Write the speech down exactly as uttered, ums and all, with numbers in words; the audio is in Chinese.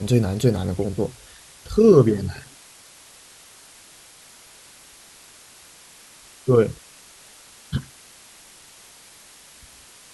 最难最难的工作，特别难。对。